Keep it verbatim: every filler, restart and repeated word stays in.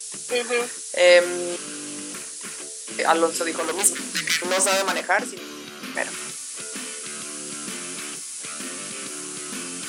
Uh-huh. eh, Alonso dijo lo mismo, no sabe manejar, sino primero.